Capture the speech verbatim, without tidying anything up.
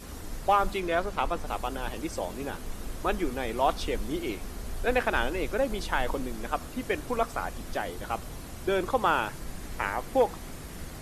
ความจริงแล้วสถาบันสถาปนาแห่งที่สองนี่นะมันอยู่ในลอสเชมนี้เองและในขณะนั้นเองก็ได้มีชายคนหนึ่งนะครับที่เป็นผู้รักษาจิตใจนะครับเดินเข้ามาหาพวก